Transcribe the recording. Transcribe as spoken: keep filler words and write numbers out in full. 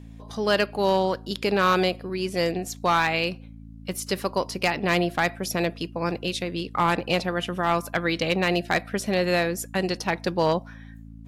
political, economic reasons why it's difficult to get ninety-five percent of people on H I V on antiretrovirals every day, ninety-five percent of those undetectable